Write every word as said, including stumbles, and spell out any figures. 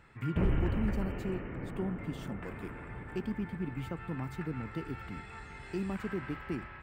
ভিডিওর প্রথমেই জানাচ্ছে স্টোন ফিশ সম্পর্কে। এটি পৃথিবীর বিষাক্ত মাছেদের মধ্যে একটি। এই মাছেদের দেখতে